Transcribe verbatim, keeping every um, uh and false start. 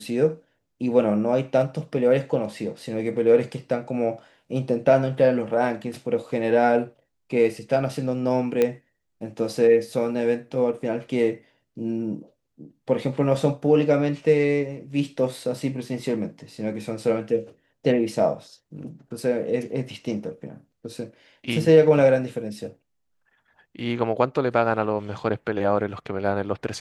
conocido. Y bueno, no hay tantos peleadores conocidos, sino que peleadores que están como intentando entrar en los rankings por lo general, que se están haciendo un nombre. Entonces son eventos al final que, mm, por ejemplo, no son públicamente vistos así presencialmente, sino que son solamente televisados. Entonces es, es distinto al final. Entonces, esa Y, sería como la gran diferencia. y como cuánto le pagan a los mejores peleadores los que pelean en los